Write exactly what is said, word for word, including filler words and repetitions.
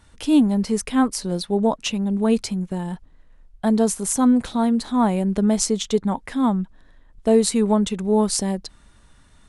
King and his counselors were watching and waiting there, and as the sun climbed high and the message did not come, those who wanted war said,